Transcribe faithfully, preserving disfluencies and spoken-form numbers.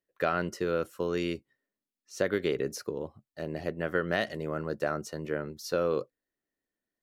gone to a fully segregated school and had never met anyone with Down syndrome. So